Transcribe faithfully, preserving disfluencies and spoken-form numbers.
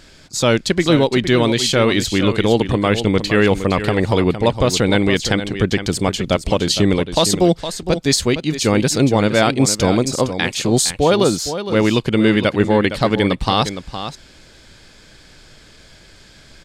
So typically so what we typically do on this show is we look at all the promotional material for an upcoming Hollywood blockbuster, and then we attempt to predict as much of that plot as humanly possible. But this week you've joined us in one of our installments of Actual Spoilers, where we look at a movie that we've already covered in the past.